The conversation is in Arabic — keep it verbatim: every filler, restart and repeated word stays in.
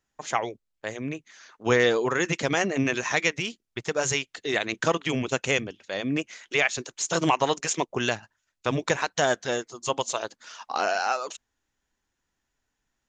بعرفش اعوم، فاهمني؟ واوريدي كمان ان الحاجه دي بتبقى زي ك- يعني كارديو متكامل، فاهمني؟ ليه؟ عشان انت بتستخدم عضلات جسمك كلها، فممكن حتى ت- تتظبط صحتك. آه،